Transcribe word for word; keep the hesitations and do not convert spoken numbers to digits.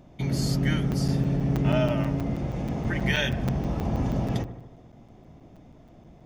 Scoots. Uh, pretty good.